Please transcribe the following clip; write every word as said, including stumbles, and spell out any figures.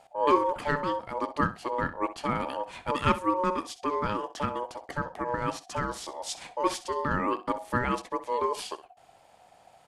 New Terry and the Dirtford return, and every minute's delay tended to compromise Tyson's Mister Merritt at first with Lucy.